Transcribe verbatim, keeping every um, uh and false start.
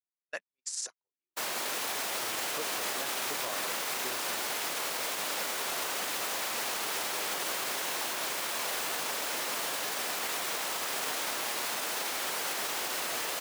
Let me suckle you. He put the left of the bar to his mouth.